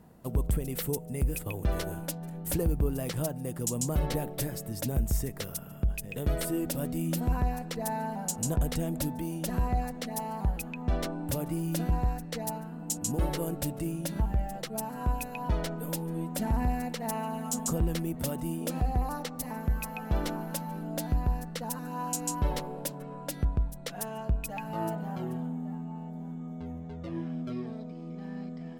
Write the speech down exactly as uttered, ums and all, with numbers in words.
I work twenty-four, nigga. Oh, nigga. Flammable like hard nigga. When man jack test is none sicker. Them say, buddy, not a time to be. Buddy, move on to D. Don't retire now. Calling me buddy.